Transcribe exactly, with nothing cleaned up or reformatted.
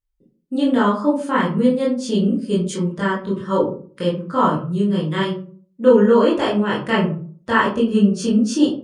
Nhưng đó không phải nguyên nhân chính khiến chúng ta tụt hậu, kém cỏi như ngày nay. Đổ lỗi tại ngoại cảnh, tại tình hình chính trị,